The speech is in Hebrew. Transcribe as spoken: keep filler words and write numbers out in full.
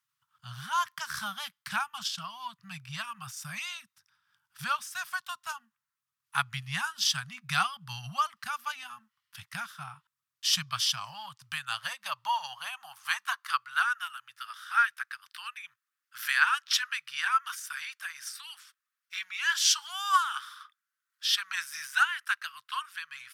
רק אחרי כמה שעות מגיעה משאית ואוספת אותם. הבניין שאני גר בו הוא על קו הים, וככה שבשעות בין הרגע בו עורם עובד הקבלן על המדרכה את הקרטונים, ועד שמגיעה משאית האיסוף, אם יש רוח שמזיזה את הקרטון ומעיפה